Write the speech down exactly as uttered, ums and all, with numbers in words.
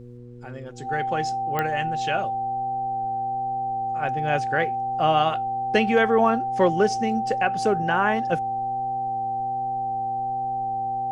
I think that's a great place where to end the show. I think that's great. Uh, thank you, everyone, for listening to episode nine of